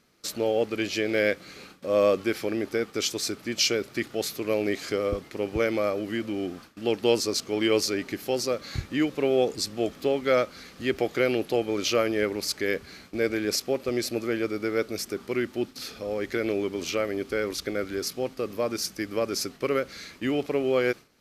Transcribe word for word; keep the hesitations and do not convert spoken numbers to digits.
Određene deformitete što se tiče tih posturalnih problema u vidu lordoza, skolioza i kifoza i upravo zbog toga je pokrenuto obeležavanje Evropske nedelje sporta. Mi smo dve hiljade devetnaeste. prvi put krenuli u obeležavanje te Evropske nedelje sporta, dvadesete i dvadeset prve i upravo je